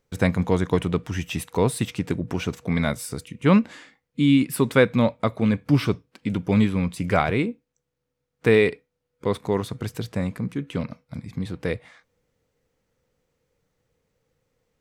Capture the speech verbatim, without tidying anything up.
пристен към кози, който да пуши чист кос. Всичките го пушат в комбинация с тютюн. И съответно, ако не пушат и допълнително цигари, те по-скоро са пристрастени към тютюна. Нали? В смисъл, те